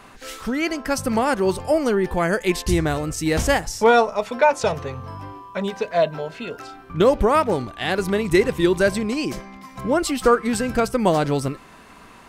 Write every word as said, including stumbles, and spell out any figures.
Creating custom modules only require H T M L and C S S. Well, I forgot something. I need to add more fields. No problem. Add as many data fields as you need. Once you start using custom modules and